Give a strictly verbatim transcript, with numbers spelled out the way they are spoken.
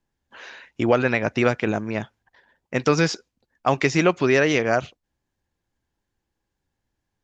igual de negativa que la mía. Entonces, aunque sí lo pudiera llegar